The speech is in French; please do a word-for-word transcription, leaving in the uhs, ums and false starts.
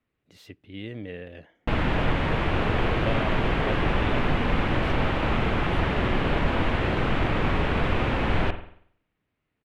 C P I, mais...